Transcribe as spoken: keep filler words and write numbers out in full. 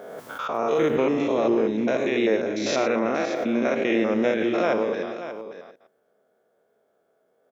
Jatorri politikoa duen indarkeria giza harremanak indarkeria oinarrituta egotea.